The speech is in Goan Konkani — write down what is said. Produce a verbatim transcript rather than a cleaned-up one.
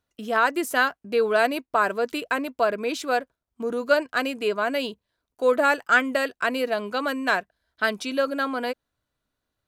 ह्या दिसा देवळांनी पार्वती आनी परमेश्वर, मुरुगन आनी देवानई, कोढाल आंडल आनी रंगमन्नार हांचीं लग्नां मनयतात.